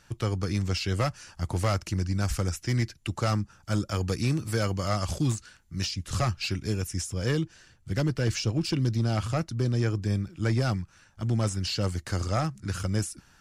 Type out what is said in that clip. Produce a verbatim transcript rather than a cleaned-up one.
ארבעים ושבע, הקובעת כי מדינה פלסטינית תוקם על ארבעים וארבעה אחוז משטחה של ארץ ישראל, וגם את האפשרות של מדינה אחת בין הירדן לים. אבו מאזן שב וקרא לכנס